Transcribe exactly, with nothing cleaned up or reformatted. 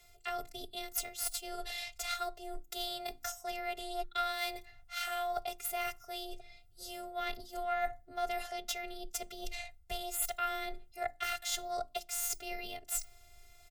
out the answers to, to help you gain clarity on how exactly you want your motherhood journey to be based on your actual experience.